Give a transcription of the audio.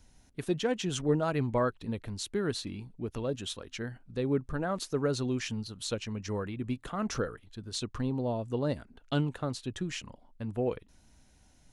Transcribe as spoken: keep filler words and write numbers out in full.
If the judges were not embarked in a conspiracy with the legislature, they would pronounce the resolutions of such a majority to be contrary to the supreme law of the land, unconstitutional, and void.